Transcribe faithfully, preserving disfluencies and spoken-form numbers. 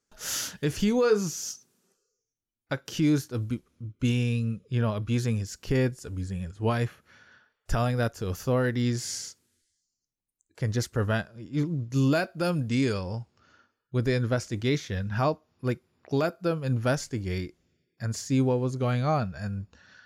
if he was accused of b- being, you know, abusing his kids, abusing his wife, telling that to authorities can just prevent, you let them deal with the investigation, help, like, let them investigate and see what was going on. And